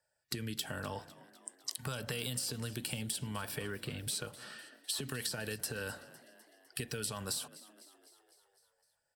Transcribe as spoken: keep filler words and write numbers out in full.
Doom Eternal. But they instantly became some of my favorite games. So super excited to get those on the Switch.